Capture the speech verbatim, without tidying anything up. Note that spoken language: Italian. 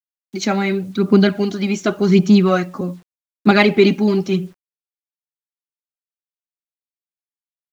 diciamo in, dal punto di vista positivo, ecco, magari per i punti.